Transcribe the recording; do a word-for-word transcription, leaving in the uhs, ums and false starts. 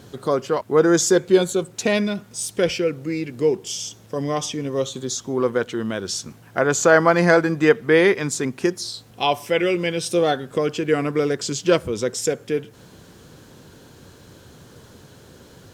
Agriculture were the recipients of ten special breed goats from Ross University School of Veterinary Medicine. At a ceremony held in Dieppe Bay in Saint Kitts, our Federal Minister of Agriculture, the Honorable Alexis Jeffers, accepted